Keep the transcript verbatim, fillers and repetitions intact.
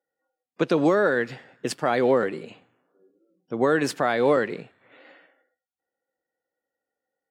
But the Word is priority. The Word is priority.